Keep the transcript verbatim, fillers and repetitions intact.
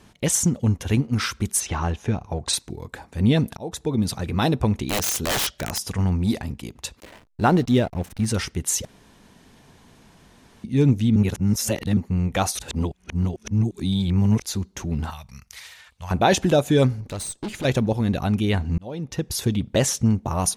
Essen und Trinken Spezial für Augsburg. Wenn ihr augsburger-allgemeine.de slash Gastronomie eingebt, landet ihr auf dieser Spezial. Irgendwie mit einem Gastronomie zu tun haben. Noch ein Beispiel dafür, dass ich vielleicht am Wochenende angehe, neun Tipps für die besten Bars